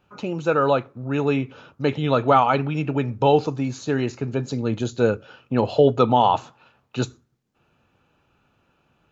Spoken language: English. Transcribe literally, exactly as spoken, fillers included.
teams that are like really making you like, wow, I, we need to win both of these series convincingly just to, you know, hold them off. Just